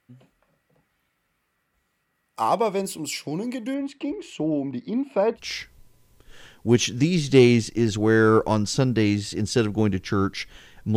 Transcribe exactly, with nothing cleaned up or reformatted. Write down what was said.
Aber wenn es ums Schonengedöns ging, so um die Infight, which these days is where on Sundays, instead of going to church,